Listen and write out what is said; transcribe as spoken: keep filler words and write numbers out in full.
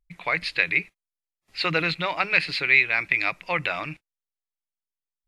quite steady, so there is no unnecessary ramping up or down.